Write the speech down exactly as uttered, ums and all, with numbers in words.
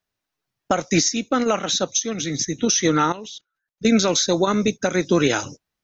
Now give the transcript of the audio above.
Participa en les recepcions institucionals dins el seu àmbit territorial.